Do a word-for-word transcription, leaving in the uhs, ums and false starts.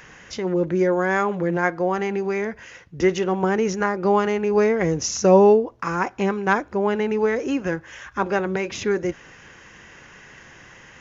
We'll be around. We're not going anywhere. Digital money's not going anywhere. And so I am not going anywhere either. I'm going to make sure that